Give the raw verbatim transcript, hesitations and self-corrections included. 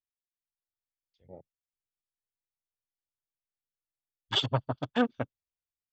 제가